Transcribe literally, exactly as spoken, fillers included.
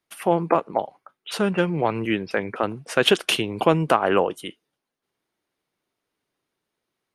一方不忘，相因混元成近，使出乾坤大挪移